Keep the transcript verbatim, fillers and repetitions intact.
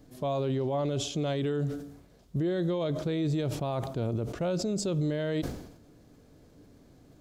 Father Johannes Schneider, Virgo Ecclesia Facta, the presence of Mary